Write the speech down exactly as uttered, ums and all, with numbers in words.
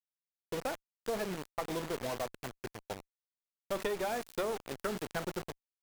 So with that, go ahead and talk a little bit more about the temperature performance. Okay guys, so in terms of temperature performance,